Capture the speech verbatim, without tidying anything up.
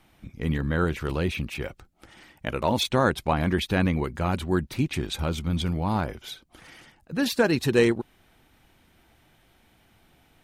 in your marriage relationship. And it all starts by understanding what God's Word teaches husbands and wives. This study today